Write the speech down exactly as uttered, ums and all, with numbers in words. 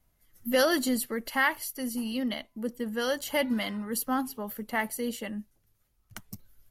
Villages were taxed as a unit, with the village headman responsible for taxation.